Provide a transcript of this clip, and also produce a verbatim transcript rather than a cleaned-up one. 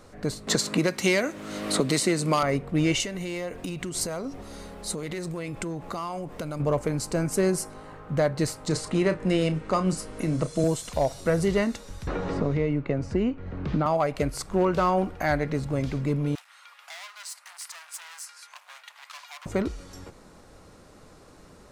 This just Kirat here. So this is my creation here, E two cell. So it is going to count the number of instances that this Jaskirat name comes in the post of president. So here you can see, now I can scroll down and it is going to give me all the instances. So I'm going to click on autofill.